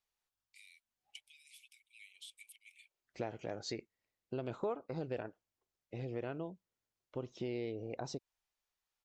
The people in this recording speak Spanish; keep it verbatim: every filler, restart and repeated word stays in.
yo pueda disfrutar con ellos en familia. Claro, claro, sí. Lo mejor es el verano. Es el verano porque hace